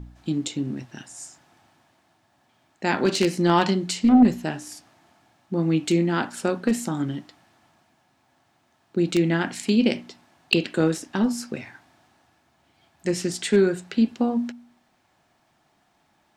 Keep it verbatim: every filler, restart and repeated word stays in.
in tune with us. That which is not in tune with us, when we do not focus on it, we do not feed it, it goes elsewhere. This is true of people,